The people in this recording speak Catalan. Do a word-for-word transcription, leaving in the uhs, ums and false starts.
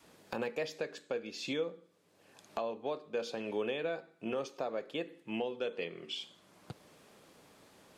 En aquesta expedició, el bot de Sangonera no estava quiet molt de temps.